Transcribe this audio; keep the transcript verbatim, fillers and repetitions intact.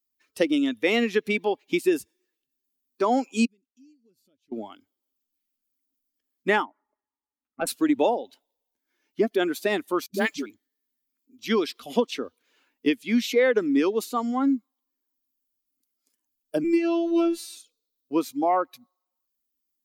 taking advantage of people. He says, don't even eat with such a one. Now, that's pretty bold. You have to understand, first century Jewish culture, if you shared a meal with someone, a meal was, was marked